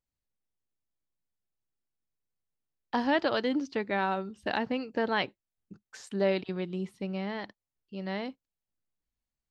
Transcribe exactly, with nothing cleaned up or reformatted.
I heard it on Instagram, so I think they're like slowly releasing it, you know?